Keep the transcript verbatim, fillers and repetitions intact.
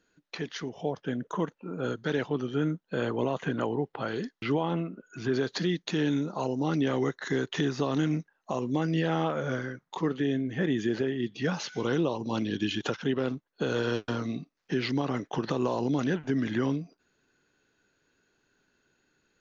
کچ و خورتن کرد بری خود دن ولاتن اروپای جوان زیزتریتن آلمانیا وک تیزانن آلمانیا کردین هری زیده دیاسپورا ل آلمانیا دیجی تقریبا اجمالا کردال آلمانیا دو میلیون